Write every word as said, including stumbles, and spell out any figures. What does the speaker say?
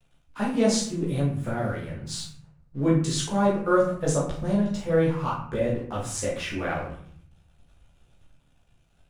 I S U Amvarians would describe Earth as a planetary hotbed of sexuality.